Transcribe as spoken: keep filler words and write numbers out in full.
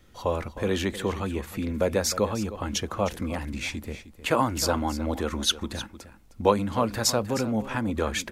خار پروژکتورهای فیلم و دستگاه‌های پانچ کارت می‌اندیشیده که آن زمان مد روز بودند. با این حال تصور مبهمی داشت